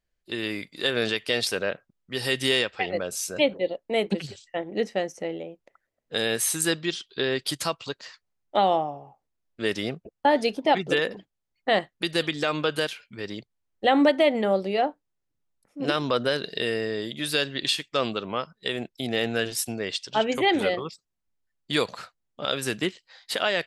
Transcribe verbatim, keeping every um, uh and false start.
e, evlenecek gençlere bir hediye yapayım Evet. ben size. Nedir? Nedir? Lütfen, lütfen söyleyin. E, size bir e, kitaplık Aa, vereyim. sadece Bir kitaplık de mı? Heh. bir de bir lambader vereyim. Lambader ne oluyor? Hı. Lambader e, güzel bir ışıklandırma. Evin yine enerjisini değiştirir. Çok Avize güzel mi? olur. Yok. Avize değil. Şey,